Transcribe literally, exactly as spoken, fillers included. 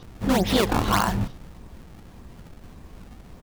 หนูผิดเหรอคะ